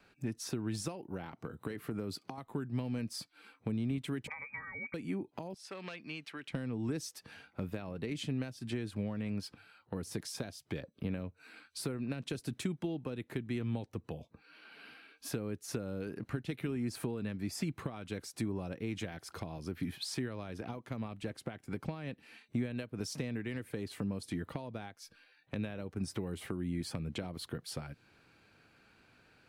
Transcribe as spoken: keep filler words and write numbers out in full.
It's a result wrapper, great for those awkward moments when you need to return, but you also might need to return a list of validation messages, warnings, or a success bit, you know, so not just a tuple, but it could be a multiple. So it's uh, particularly useful in M V C projects, do a lot of AJAX calls. If you serialize outcome objects back to the client, you end up with a standard interface for most of your callbacks, and that opens doors for reuse on the JavaScript side.